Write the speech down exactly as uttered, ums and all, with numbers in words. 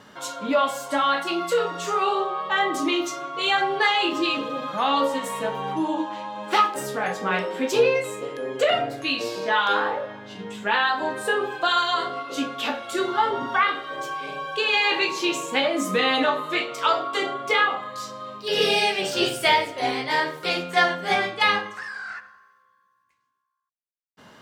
You're starting to drool and meet the young lady who calls herself cool. That's right, my pretties, don't be shy. She travelled so far, she kept to her route. Giving, she says, benefit of the doubt. Giving, she says, benefit of the doubt.